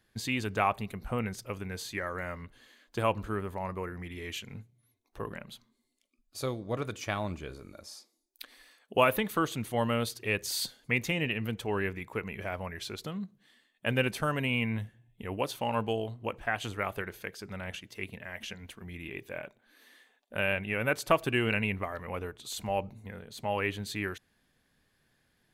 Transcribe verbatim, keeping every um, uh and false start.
C is adopting components of the NIST C R M to help improve the vulnerability remediation programs. So what are the challenges in this? Well, I think first and foremost, it's maintaining an inventory of the equipment you have on your system, and then determining, you know, what's vulnerable, what patches are out there to fix it, and then actually taking action to remediate that. And, you know, and that's tough to do in any environment, whether it's a small, you know, a small agency or